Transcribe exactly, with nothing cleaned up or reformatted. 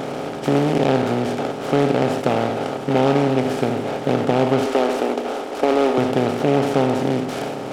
Jimmy Evans, Fred Estar, Lonnie Nixon, and Barbara Streisand follow with their four songs each.